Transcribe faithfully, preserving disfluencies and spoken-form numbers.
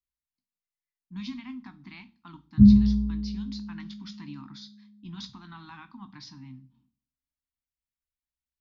No generen cap dret a l'obtenció de subvencions en anys posteriors i no es poden al·legar com a precedent.